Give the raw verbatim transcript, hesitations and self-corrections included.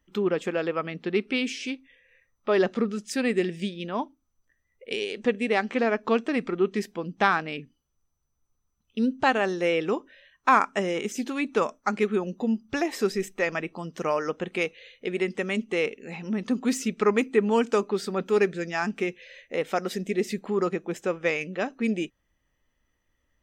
cioè l'allevamento dei pesci, poi la produzione del vino e per dire anche la raccolta dei prodotti spontanei. In parallelo ha eh, istituito anche qui un complesso sistema di controllo, perché evidentemente nel momento in cui si promette molto al consumatore bisogna anche eh, farlo sentire sicuro che questo avvenga, quindi